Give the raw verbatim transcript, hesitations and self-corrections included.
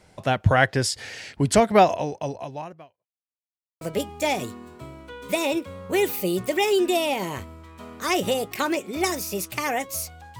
that practice. We talk about a, a, a lot about the big day. Then we'll feed the reindeer. I hear Comet loves his carrots.